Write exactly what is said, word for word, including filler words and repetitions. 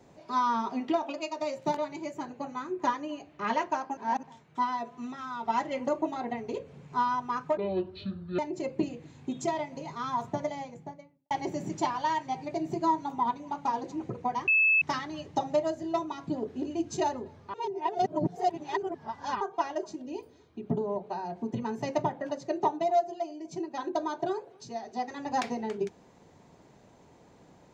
ఇంట్లో ఒకరికే కదా ఇస్తారు అనేసి అనుకున్నాం. కానీ అలా కాకుండా మా వారి రెండో కుమారుడు అండి మాకు అని చెప్పి ఇచ్చారండి. వస్తుందిలే ఇస్తుంది అనేసి చాలా నెగ్లిజెన్సీగా ఉన్నాం మార్నింగ్ మాకు ఆలోచనప్పుడు కూడా. కానీ తొంభై రోజుల్లో మాకు ఇల్లు ఇచ్చారు. ఆలోచింది ఇప్పుడు ఒక టూ త్రీ మంత్స్ అయితే పట్టుండొచ్చు, కానీ తొంభై రోజుల్లో ఇల్లు ఇచ్చిన ఘనత మాత్రం జగనన్న గారిదేనండి.